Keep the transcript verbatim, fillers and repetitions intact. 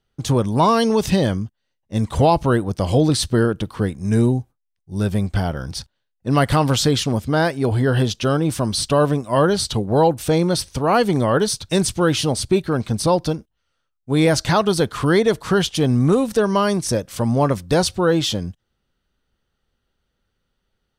to align with Him and cooperate with the Holy Spirit to create new living patterns. In my conversation with Matt, you'll hear his journey from starving artist to world-famous thriving artist, inspirational speaker, and consultant. We ask, how does a creative Christian move their mindset from one of desperation